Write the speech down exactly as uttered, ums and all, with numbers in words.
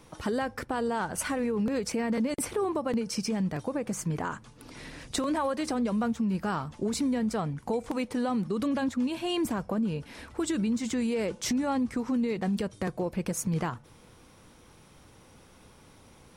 발라크발라 사용을 제한하는 새로운 법안을 지지한다고 밝혔습니다. 존 하워드 전 연방 총리가 오십 년 전 고프 위틀럼 노동당 총리 해임 사건이 호주 민주주의에 중요한 교훈을 남겼다고 밝혔습니다.